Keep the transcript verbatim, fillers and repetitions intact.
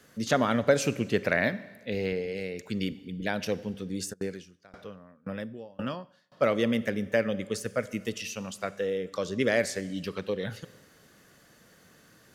Diciamo hanno perso tutti e tre, e quindi il bilancio dal punto di vista del risultato non è buono, però ovviamente all'interno di queste partite ci sono state cose diverse, i giocatori